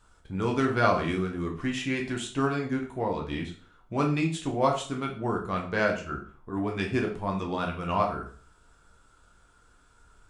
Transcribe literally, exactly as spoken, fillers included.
To know their value and to appreciate their sterling good qualities, one needs to watch them at work on badger or when they hit upon the line of an otter.